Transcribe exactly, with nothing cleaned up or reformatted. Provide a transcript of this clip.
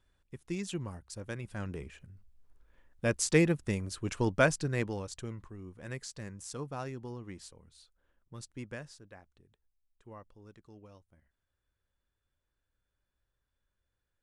If these remarks have any foundation, that state of things which will best enable us to improve and extend so valuable a resource must be best adapted to our political welfare.